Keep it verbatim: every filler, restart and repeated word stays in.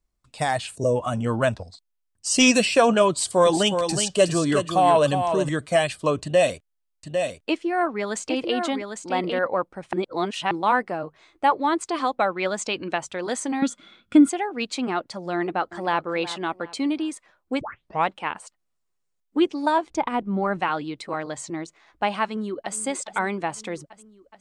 cash flow on your rentals. See the show notes for a link for a to link schedule to your schedule call your and call improve and your cash flow today. Today. If you're a real estate agent, real estate lender, or professional Largo that wants to help our real estate investor listeners, consider reaching out to learn about collaboration opportunities with Podcast. We'd love to add more value to our listeners by having you assist our investors